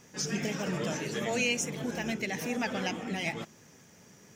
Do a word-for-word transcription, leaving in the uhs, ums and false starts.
Hoy es justamente la firma con la, la